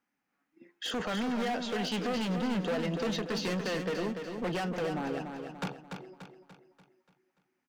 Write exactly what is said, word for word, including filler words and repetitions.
Su familia solicitó el indulto al entonces presidente del Perú, Ollanta Humala.